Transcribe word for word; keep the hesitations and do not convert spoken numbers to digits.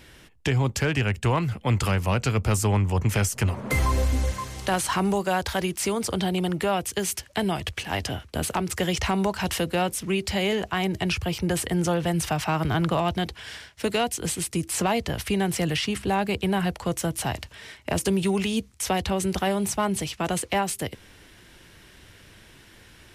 Der Hoteldirektor und drei weitere Personen wurden festgenommen. Das Hamburger Traditionsunternehmen Görz ist erneut pleite. Das Amtsgericht Hamburg hat für Görz Retail ein entsprechendes Insolvenzverfahren angeordnet. Für Görz ist es die zweite finanzielle Schieflage innerhalb kurzer Zeit. Erst im Juli zweitausenddreiundzwanzig war das erste